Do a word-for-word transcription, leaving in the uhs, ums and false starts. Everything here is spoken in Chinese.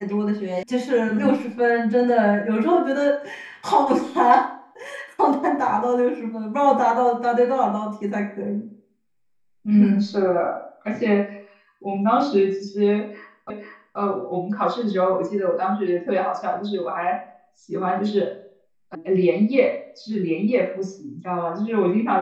多的学员，就是六十分，真的有时候觉得好难，好难达到六十分，不知道达到答对多少道题才可以。嗯，是的，而且我们当时其实，呃，我们考试的时候，我记得我当时特别好笑，就是我还喜欢就是呃连夜，就是连夜复习，你知道吗？就是我经常